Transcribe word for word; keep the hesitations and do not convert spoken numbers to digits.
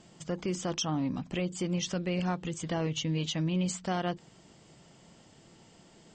stati sa članovima predsjedništva B iH, predsjedavajućim vijeća ministara,